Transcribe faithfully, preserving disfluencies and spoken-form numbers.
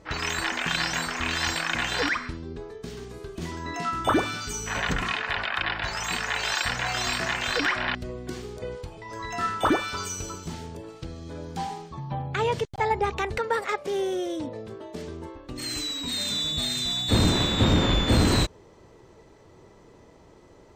Ayo kita ledakan kembang api.